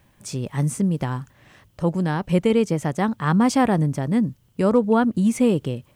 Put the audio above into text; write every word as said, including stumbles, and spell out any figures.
지 않습니다. 더구나 베델의 제사장 아마샤라는 자는 여로보암 이 세에게